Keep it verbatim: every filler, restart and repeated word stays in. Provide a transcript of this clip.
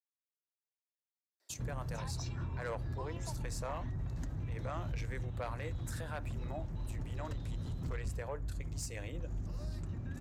Super intéressant. Alors, pour illustrer ça, eh ben, je vais vous parler très rapidement du bilan lipidique cholestérol triglycérides.